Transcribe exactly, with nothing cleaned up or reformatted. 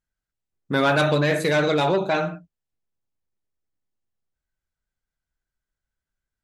Me van a poner cigarro en la boca.